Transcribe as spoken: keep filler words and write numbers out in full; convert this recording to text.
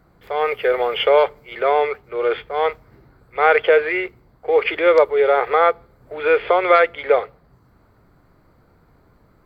سان، کرمانشاه، ایلام، لرستان، مرکزی، کوهگیلویه و بویراحمد، خوزستان و گیلان.